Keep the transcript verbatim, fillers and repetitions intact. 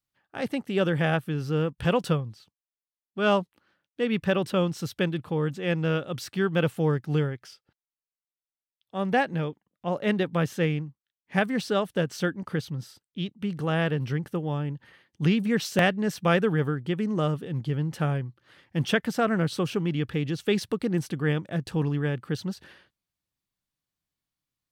I think the other half is uh, pedal tones. Well, maybe pedal tones, suspended chords, and uh, obscure metaphoric lyrics. On that note, I'll end it by saying, have yourself that certain Christmas. Eat, be glad, and drink the wine. Leave your sadness by the river, giving love and giving time. And check us out on our social media pages, Facebook and Instagram at Totally Rad Christmas.